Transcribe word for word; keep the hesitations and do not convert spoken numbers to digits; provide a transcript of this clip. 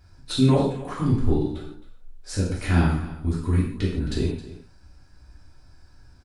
"It's not crumpled," said the cow with great dignity.